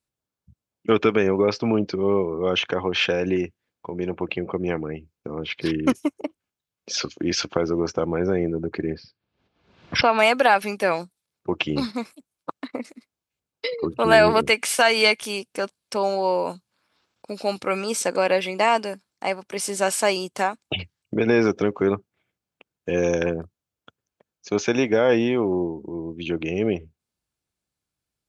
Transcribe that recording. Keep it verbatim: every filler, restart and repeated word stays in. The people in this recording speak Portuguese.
Eu também, eu gosto muito. Eu, eu acho que a Rochelle combina um pouquinho com a minha mãe. Então acho que isso, isso faz eu gostar mais ainda do Chris. Sua mãe é brava, então. Pouquinho, Ô, Léo, eu vou pouquinho. ter que sair aqui, que eu tô com compromisso agora agendado. Aí eu vou precisar sair, tá? Beleza, tranquilo. É, se você ligar aí o, o videogame,